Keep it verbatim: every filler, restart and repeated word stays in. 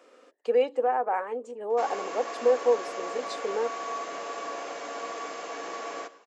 كبرت بقى، بقى عندي اللي هو أنا ما جربتش مَيّة خالص، ما نزلتش في المَيّة